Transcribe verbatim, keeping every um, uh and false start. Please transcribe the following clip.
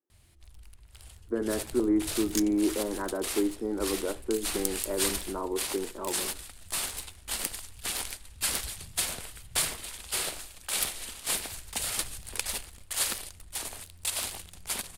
The next release will be an adaptation of Augustus Jane Evans' novel Saint Elmo.